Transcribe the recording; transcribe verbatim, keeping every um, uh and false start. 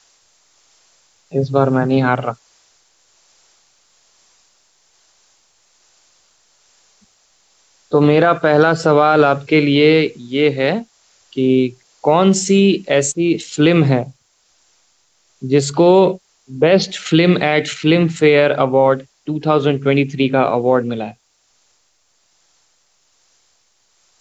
इस बार मैं नहीं हार रहा। तो मेरा पहला सवाल आपके लिए ये है कि कौन सी ऐसी फिल्म है जिसको best film at film fair award twenty twenty three का अवार्ड मिला है।